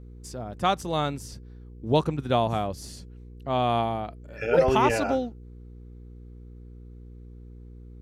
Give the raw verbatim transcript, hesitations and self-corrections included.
Uh, Todd Salons, welcome to the Dollhouse. Uh, possible. Yeah.